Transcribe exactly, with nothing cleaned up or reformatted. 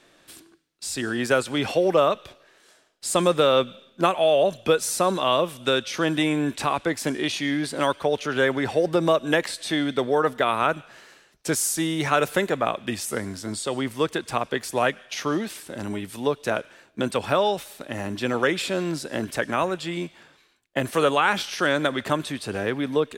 series as we hold up some of the, not all, but some of the trending topics and issues in our culture today. We hold them up next to the Word of God to see how to think about these things. And so we've looked at topics like truth, and we've looked at mental health and generations and technology. And for the last trend that we come to today, we look